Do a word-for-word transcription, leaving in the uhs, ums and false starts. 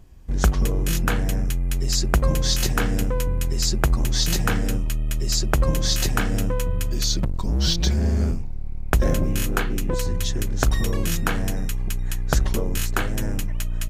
It's closed now. It's a ghost town. It's a ghost town. It's a ghost town. It's a ghost town. Everywhere we used to chill is closed now. It's closed down.